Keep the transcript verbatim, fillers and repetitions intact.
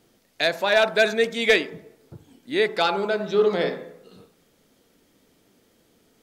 F I R दर्ज नहीं की गई, ये कानूनन जुर्म है।